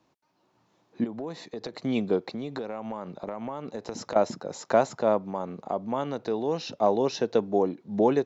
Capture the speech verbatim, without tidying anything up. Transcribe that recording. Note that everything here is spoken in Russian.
Любовь — это книга, книга — роман, роман — это сказка, сказка — обман, обман — это ложь, а ложь — это боль, боль —